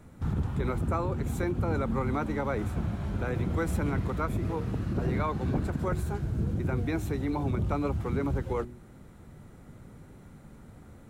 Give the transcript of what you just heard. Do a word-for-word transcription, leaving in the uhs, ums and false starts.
que no ha estado exenta de la problemática país. La delincuencia, el narcotráfico ha llegado con mucha fuerza y también seguimos aumentando los problemas de cobertura.